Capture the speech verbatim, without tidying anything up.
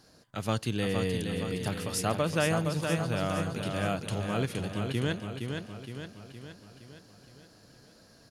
עברתי לביתר כפר סבא, זה היה, אני זוכר, זה היה בגילאי טרום א', ילדים ג'